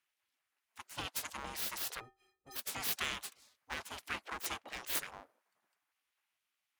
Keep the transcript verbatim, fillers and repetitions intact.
Features a new system with two-stage multi-frequency pulsing.